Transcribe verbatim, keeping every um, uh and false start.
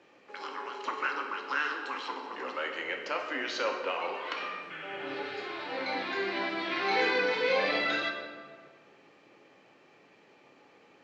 You're making it tough for yourself, Donald.